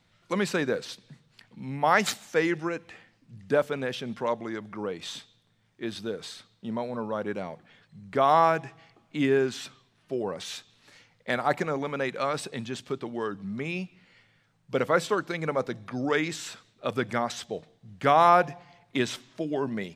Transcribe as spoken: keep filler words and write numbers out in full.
Let me say this. My favorite definition probably of grace is this. You might want to write it out. God is for us. And I can eliminate us and just put the word me. But if I start thinking about the grace of the gospel, God is for me.